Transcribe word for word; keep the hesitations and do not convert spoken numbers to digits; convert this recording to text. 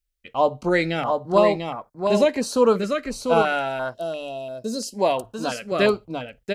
I'll bring up. I'll bring well, up. Well, there's like a sort of. There's like a sort of. Uh, uh, there's this. Well, there's no, this, no, well, there, no, no. There,